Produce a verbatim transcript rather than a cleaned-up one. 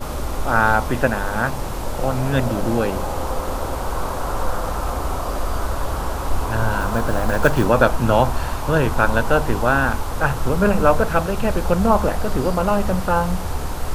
อ่าปริศนาซ่อนเงื่อนอยู่ด้วยอ่าไม่เป็นไรไม่เป็นไรก็ถือว่าแบบเนาะเฮ้ยฟังแล้วก็ถือว่าอ่ะถือว่าไม่เป็นไรเราก็ทำได้แค่เป็นคนนอกแหละก็ถือว่ามาเล่าให้กันฟัง